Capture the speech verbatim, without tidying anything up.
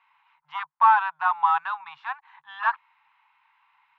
जे भारत दा मानव मिशन लक्ष्य